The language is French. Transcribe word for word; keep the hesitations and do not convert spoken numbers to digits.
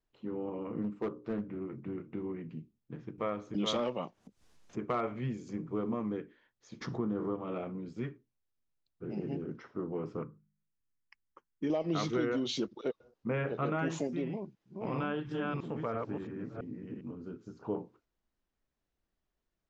qui ont une forte teinte de, de, de reggae. Mais c'est pas, c'est Je pas, savais pas. c'est pas visible vraiment, mais si tu connais vraiment la musique, Mhm. euh, tu peux voir ça. Et la musique reggae Après, aussi est, est- mais en est Haïti, profondément. en Mhm. Haïti, ils ne sont pas là pour faire des- nos artistes comme